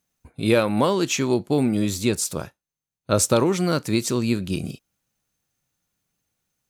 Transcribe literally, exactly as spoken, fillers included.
Я мало чего помню из детства», – осторожно ответил Евгений.